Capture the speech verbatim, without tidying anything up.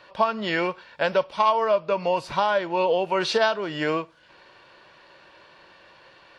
upon you, and the power of the Most High will overshadow you.